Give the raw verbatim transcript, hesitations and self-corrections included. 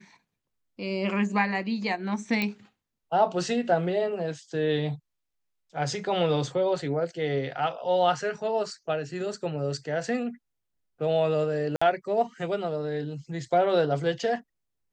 eh, resbaladilla, no sé. Ah, pues sí, también, este, así como los juegos igual que, ah, o hacer juegos parecidos como los que hacen, como lo del arco, eh, bueno, lo del disparo de la flecha.